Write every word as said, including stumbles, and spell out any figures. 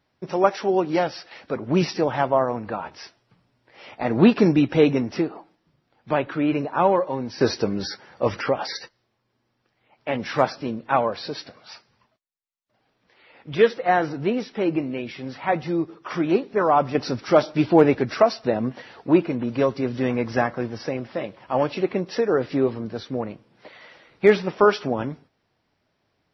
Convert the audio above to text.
intellectual, yes, but we still have our own gods. And we can be pagan too, by creating our own systems of trust and trusting our systems. Just as these pagan nations had to create their objects of trust before they could trust them, we can be guilty of doing exactly the same thing. I want you to consider a few of them this morning. Here's the first one.